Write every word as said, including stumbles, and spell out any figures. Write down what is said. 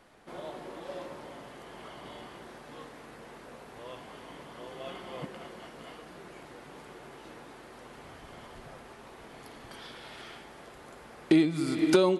إذ تقول